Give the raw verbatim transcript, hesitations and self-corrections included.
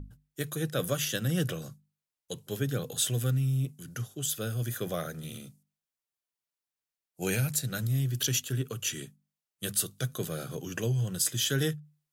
jako je ta vaše, nejedl, odpověděl oslovený v duchu svého vychování. Vojáci na něj vytřeštili oči. Něco takového už dlouho neslyšeli